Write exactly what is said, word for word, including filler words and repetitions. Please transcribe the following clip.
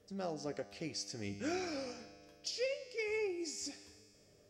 Smells like a case to me. Jinkies!